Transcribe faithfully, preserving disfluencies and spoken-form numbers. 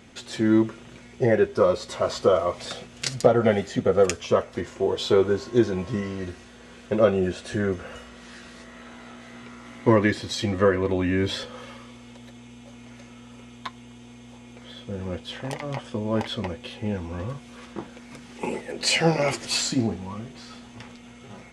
tube, and it does test out better than any tube I've ever checked before. So this is indeed an unused tube, or at least it's seen very little use. So I'm going to turn off the lights on the camera and turn off the ceiling lights.